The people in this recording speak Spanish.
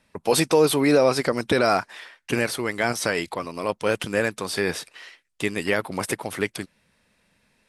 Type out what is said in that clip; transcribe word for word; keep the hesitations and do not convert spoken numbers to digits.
propósito de su vida básicamente era tener su venganza y cuando no lo puede tener, entonces tiene, llega como este conflicto